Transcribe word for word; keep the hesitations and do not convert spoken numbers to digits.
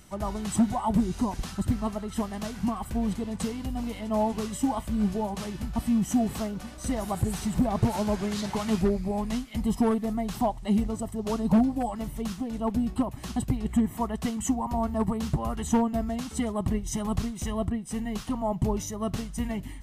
Allowing to I wake up, I speak my verdicts on and make my fools getting jaded and I'm getting alright. So I feel alright, I feel so fine. Sell my bitches with a bottle of rain. I'm gonna go warning and destroy them, mate. Fuck the healers if they wanna go warning. Fade I wake up, I speak the truth for the time. So I'm on the way, but it's on the main. Celebrate, celebrate, celebrate tonight. Come on boys, celebrate tonight.